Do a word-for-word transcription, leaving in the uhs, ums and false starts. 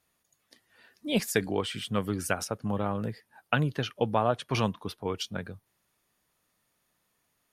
Nie chcę głosić nowych zasad moralnych, ani też obalać porządku społecznego